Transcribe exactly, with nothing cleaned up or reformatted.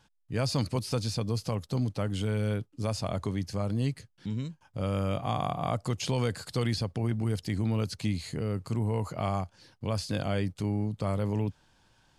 Ja som v podstate sa dostal k tomu tak, že zasa ako výtvarník mm-hmm. a ako človek, ktorý sa pohybuje v tých umeleckých kruhoch a vlastne aj tu tá revolúcia